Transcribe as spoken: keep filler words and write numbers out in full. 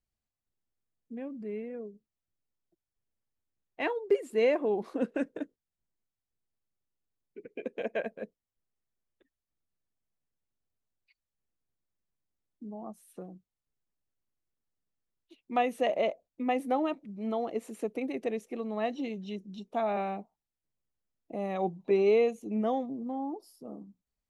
Meu Deus. É um bezerro. Nossa. Mas é, é- mas não é, não, esse setenta e três quilos não é de de de tá é, obeso, não, nossa.